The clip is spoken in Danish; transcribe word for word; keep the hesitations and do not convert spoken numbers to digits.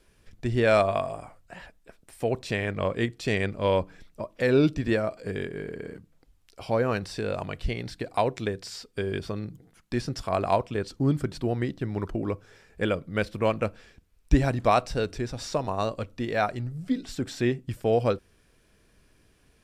det her four chan og eight chan og, og alle de der øh, højreorienterede amerikanske outlets, øh, sådan decentrale outlets uden for de store mediemonopoler, eller mastodonter, det har de bare taget til sig så meget, og det er en vild succes i forhold